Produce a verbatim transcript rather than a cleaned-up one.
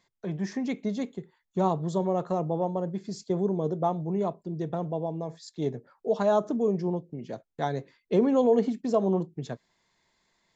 E, düşünecek, diyecek ki ya bu zamana kadar babam bana bir fiske vurmadı. Ben bunu yaptım diye ben babamdan fiske yedim. O hayatı boyunca unutmayacak. Yani emin ol onu hiçbir zaman unutmayacak.